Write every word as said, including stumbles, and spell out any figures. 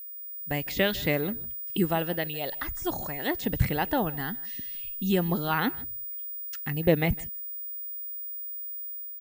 בהקשר של יובל ודניאל, את זוכרת שבתחילת העונה היא אמרה, אני באמת